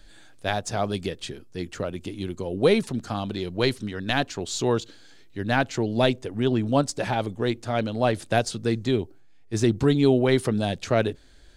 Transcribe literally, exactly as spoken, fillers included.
That's how they get you. They try to get you to go away from comedy, away from your natural source, your natural light that really wants to have a great time in life. That's what they do, is they bring you away from that, try to